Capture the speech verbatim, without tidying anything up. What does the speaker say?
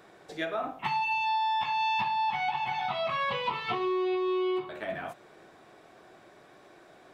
Together. Okay, now.